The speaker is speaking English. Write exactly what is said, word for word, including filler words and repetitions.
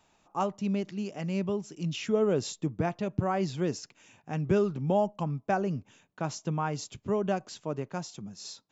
ultimately enables insurers to better price risk and build more compelling, customized products for their customers.